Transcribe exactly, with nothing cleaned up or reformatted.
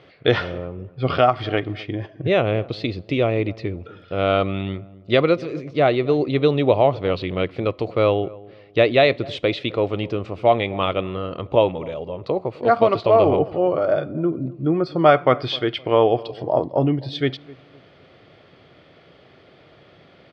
Ja, um, zo'n grafische rekenmachine. Ja, ja, precies, een T I eenentachtig. Um, ja, maar dat, ja, je wil, je wil nieuwe hardware zien, maar ik vind dat toch wel... Jij, jij hebt het er specifiek over niet een vervanging, maar een, een Pro-model dan, toch? Of, ja, of gewoon wat een is Pro. Dan of, of, uh, noem, noem het van mij apart de Switch Pro, of, of al, al noem het de Switch...